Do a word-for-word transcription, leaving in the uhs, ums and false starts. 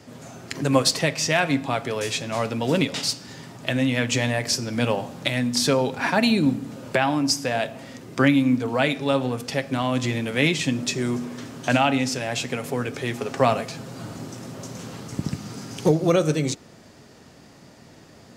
the most tech-savvy population are the millennials. And then you have Gen X in the middle. And so how do you balance that, bringing the right level of technology and innovation to an audience that actually can afford to pay for the product? Well, one of the things